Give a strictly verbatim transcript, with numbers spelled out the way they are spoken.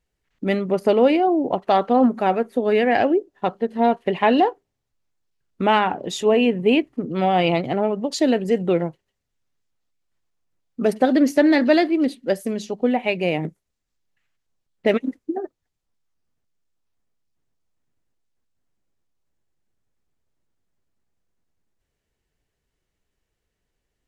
من بصلايه وقطعتها مكعبات صغيره قوي، حطيتها في الحله مع شويه زيت. ما يعني انا ما بطبخش الا بزيت ذره، بستخدم السمنه البلدي مش بس مش في كل حاجه يعني. تمام كده.